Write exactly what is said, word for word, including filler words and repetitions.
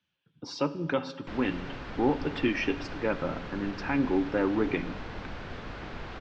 A sudden gust of wind brought the two ships together and entangled their rigging.